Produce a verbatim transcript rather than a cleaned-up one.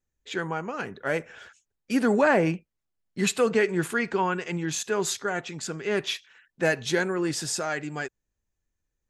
in my mind, right? Either way, you're still getting your freak on and you're still scratching some itch that generally society might